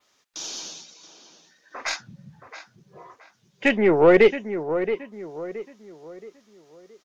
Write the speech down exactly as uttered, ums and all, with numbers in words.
Didn't you write it? Didn't you write it? Didn't you write it? Didn't you write it? Didn't you write it?